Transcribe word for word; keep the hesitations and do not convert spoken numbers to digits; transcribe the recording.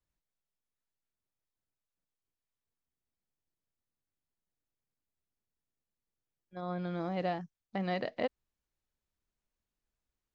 No, no, no, era, bueno, era,